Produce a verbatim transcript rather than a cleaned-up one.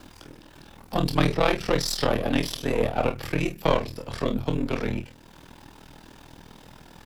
Ond mae rhai rhwystrau yn eu lle ar y prif ffordd rhwng Hwngari